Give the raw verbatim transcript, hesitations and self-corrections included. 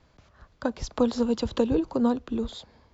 как использовать автолюльку ноль плюс